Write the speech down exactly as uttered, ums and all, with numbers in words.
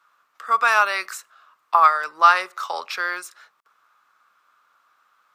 Probiotics are live cultures